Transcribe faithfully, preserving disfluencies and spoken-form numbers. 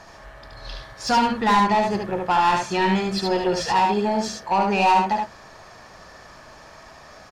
Son plantas de propagación en suelos áridos o de alta